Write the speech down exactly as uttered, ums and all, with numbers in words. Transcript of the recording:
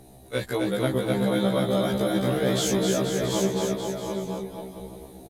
Ehkä uuden näkökulmalla lähtenyt reissuun ja